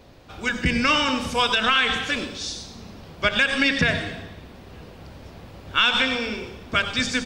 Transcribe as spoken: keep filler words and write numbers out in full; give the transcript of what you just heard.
will be known for the right things. But let me tell you, having participated